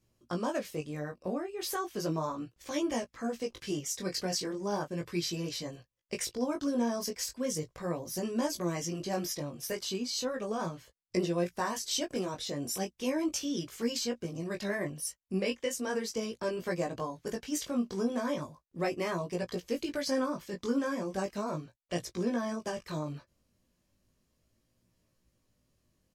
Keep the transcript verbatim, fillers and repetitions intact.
a mother figure, or yourself as a mom. Find that perfect piece to express your love and appreciation. Explore Blue Nile's exquisite pearls and mesmerizing gemstones that she's sure to love. Enjoy fast shipping options like guaranteed free shipping and returns. Make this Mother's Day unforgettable with a piece from Blue Nile. Right now, get up to fifty percent off at Blue Nile dot com. That's Blue Nile dot com.